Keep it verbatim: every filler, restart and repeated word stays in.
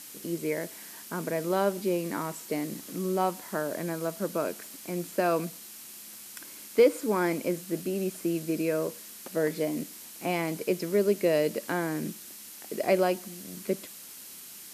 easier. Uh, but I love Jane Austen, love her, and I love her books. And so this one is the B B C video version, and it's really good. Um, I like the